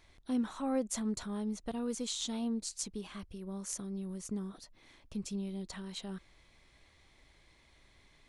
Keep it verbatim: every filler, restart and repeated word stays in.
"I'm horrid sometimes, but I was ashamed to be happy while Sonia was not," continued Natasha.